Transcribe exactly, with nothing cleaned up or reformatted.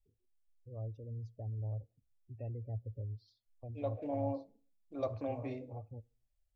Himachal means Bangalore, Delhi Capitals, Punjab Lucknow, Kings, Lucknow भी। उसके बाद लखनऊ।